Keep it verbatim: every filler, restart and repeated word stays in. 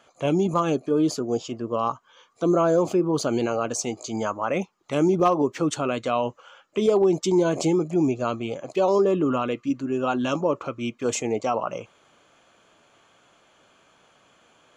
ဒန်မီဘာရဲ့ပြောရေးဆိုခွင့်ရှိသူကသမ္မတရုံး Facebook စာမျက်နှာကတဆင့်ကြေညာပါတယ်။ဒန်မီဘာကိုဖြုတ်ချလိုက်ကြောင်းတရားဝင်ကြေညာခြင်းမပြုမီကပင်အပြောင်းအလဲလိုလာတဲ့ပြည်သူတွေကလမ်းပေါ်ထွက်ပြီးပျော်ရွှင်နေကြပါတယ်။